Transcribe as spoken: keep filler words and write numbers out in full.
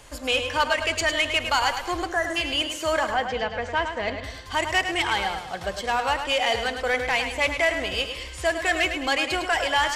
में खबर के चलने के बाद कुंभकर्ण में नींद सो रहा जिला प्रशासन हरकत में आया और बछरावा के एल वन क्वारंटाइन सेंटर में संक्रमित मरीजों का इलाज